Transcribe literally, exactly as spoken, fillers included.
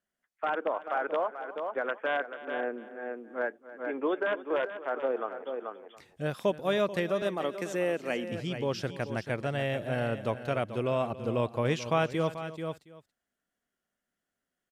فردا فردا جلسه امروز است و فردا اعلان میشه. خب آیا تعداد مراکز ریدهی با شرکت نکردن دکتر عبدالله عبدالله کاهش خواهد یافت؟